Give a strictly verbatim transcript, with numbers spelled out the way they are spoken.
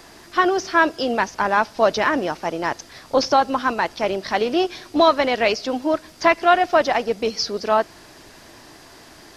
هنوز هم این مسئله فاجعه می‌آفریند. استاد محمد کریم خلیلی معاون رئیس جمهور تکرار فاجعه بهسود را